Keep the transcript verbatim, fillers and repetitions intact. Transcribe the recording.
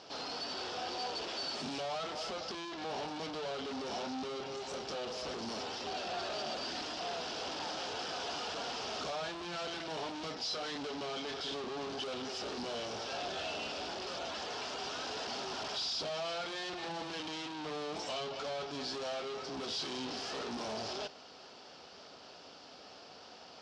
मार्फत मोहम्मद वाले मोहम्मद अता फरमा। कायम आले मोहम्मद साइंद मालिक ज़ुहूर जल फरमा। सारे मोमिनीन नो आका दी ज़ियारत नसीब फरमा।